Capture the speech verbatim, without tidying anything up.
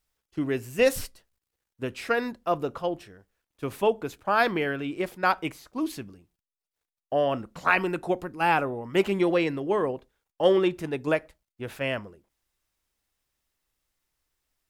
to resist the trend of the culture to focus primarily, if not exclusively, on climbing the corporate ladder or making your way in the world, only to neglect your family.